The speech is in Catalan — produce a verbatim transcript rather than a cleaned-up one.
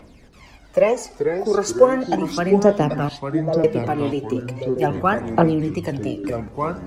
Tres corresponen a diferents etapes de l'Epipaleolític i el quart a l'Neolític Antic.